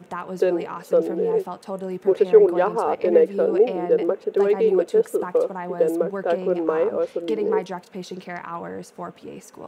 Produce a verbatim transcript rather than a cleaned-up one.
That was really awesome for me. I felt totally prepared going into my interview, and like I knew what to expect when I was working, um, getting my direct patient care hours for P A school.